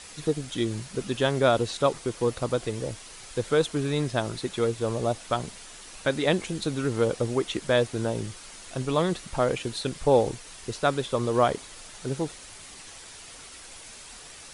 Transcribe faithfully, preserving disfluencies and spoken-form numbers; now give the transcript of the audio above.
fifth of June that the jangada stopped before Tabatinga, the first Brazilian town situated on the left bank, at the entrance of the river of which it bears the name, and belonging to the parish of Saint Paul, established on the right, a little